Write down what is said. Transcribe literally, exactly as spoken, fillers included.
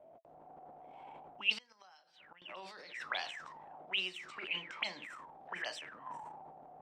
Even love, when overexpressed, leads to intense possessiveness.